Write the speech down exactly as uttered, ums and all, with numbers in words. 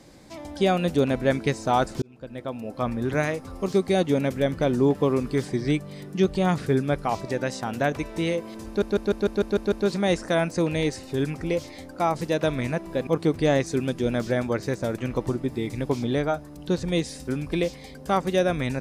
क्या उन्हें John Abraham के साथ फिल्म करने का मौका मिल रहा है, और क्योंकि यहाँ जॉन अब्राहम का लुक और उनकी फिजिक जो कि यहाँ फिल्म में काफ़ी ज़्यादा शानदार दिखती है, तो तो तो तो तो तो तो, तो, तो मैं इस कारण से उन्हें इस फिल्म के लिए काफ़ी ज़्यादा मेहनत कर, और क्योंकि यहाँ इस फिल्म में John Abraham versus Arjun Kapoor भी देखने को मिलेगा, तो इसमें इस फिल्म के लिए काफ़ी ज़्यादा मेहनत